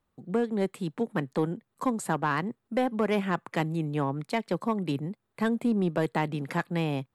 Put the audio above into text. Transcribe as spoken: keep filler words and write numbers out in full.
เบิกเนื้อที่ปลูกมันต้นของชาวบ้านแบบบ่ได้รับการยินยอมจากเจ้าของดินทั้งที่มีใบตาดินคักแน่